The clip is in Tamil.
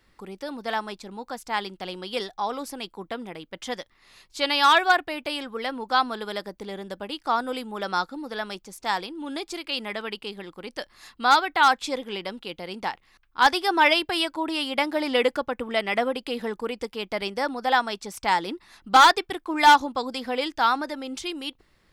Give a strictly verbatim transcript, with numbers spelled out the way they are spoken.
குறித்து முதலமைச்சர் மு க ஸ்டாலின் தலைமையில் ஆலோசனைக் கூட்டம் நடைபெற்றது. சென்னை ஆழ்வார்பேட்டையில் உள்ள முகாம் அலுவலகத்தில் இருந்தபடி காணொலி மூலமாக முதலமைச்சர் ஸ்டாலின் முன்னெச்சரிக்கை நடவடிக்கைகள் குறித்து மாவட்ட ஆட்சியர்களிடம் கேட்டறிந்தார். அதிக மழை பெய்யக்கூடிய இடங்களில் எடுக்கப்பட்டுள்ள நடவடிக்கைகள் குறித்து கேட்டறிந்த முதலமைச்சர் ஸ்டாலின் பாதிப்பிற்குள்ளாகும் பகுதிகளில் தாமதமின்றி மீட்பு